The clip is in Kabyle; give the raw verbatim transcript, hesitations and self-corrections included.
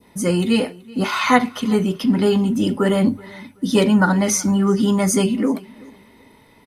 Azzayri yeḥḥerkel ad ikemmel ayen i d-yeggran gar yimeɣnasen yugin azaglu.